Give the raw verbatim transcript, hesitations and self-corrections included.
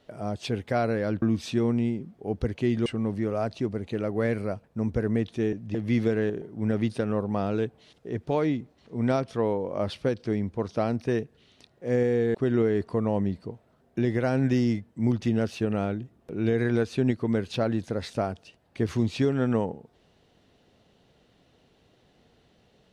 a cercare soluzioni o perché sono violati o perché la guerra non permette di vivere una vita normale. E poi un altro aspetto importante è quello economico. Le grandi multinazionali, le relazioni commerciali tra stati che funzionano